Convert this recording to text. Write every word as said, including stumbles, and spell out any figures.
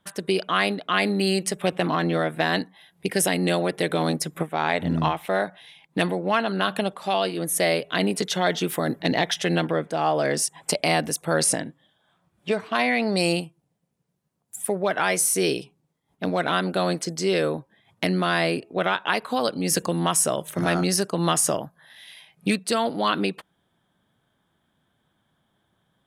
to be, I, I need to put them on your event because I know what they're going to provide and mm. offer. Number one, I'm not going to call you and say, I need to charge you for an, an extra number of dollars to add this person. You're hiring me for what I see and what I'm going to do. And my, what I, I call it musical muscle, for my uh-huh. musical muscle. You don't want me